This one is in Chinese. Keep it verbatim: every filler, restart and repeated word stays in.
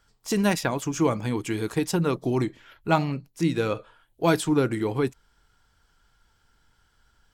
现在想要出去玩的朋友，我觉得可以趁着国旅，让自己的外出的旅游会